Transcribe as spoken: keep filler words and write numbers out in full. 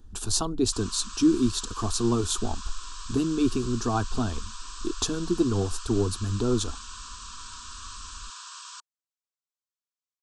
For some distance due east across a low swamp, then meeting the dry plain, it turned to the north towards Mendoza.